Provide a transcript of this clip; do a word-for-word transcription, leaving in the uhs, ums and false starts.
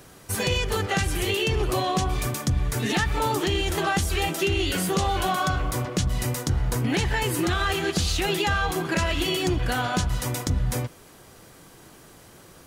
Світу так дзвінко, як молитва, святі слова. Нехай знають, що я українка.